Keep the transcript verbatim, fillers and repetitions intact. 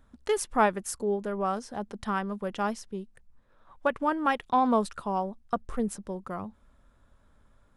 This private school there was, at the time of which I speak, what one might almost call a principal girl.